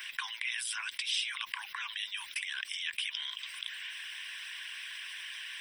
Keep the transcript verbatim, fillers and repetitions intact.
ikaongeza tishio la programu ya nyuklia ya Kim.